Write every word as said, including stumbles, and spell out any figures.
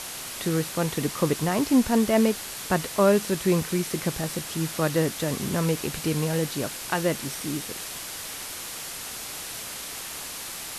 to respond to the COVID nineteen pandemic, but also to increase the capacity for the genomic epidemiology of other diseases.